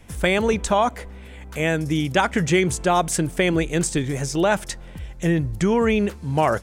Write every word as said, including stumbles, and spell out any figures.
Family Talk, and the Doctor James Dobson Family Institute has left an enduring mark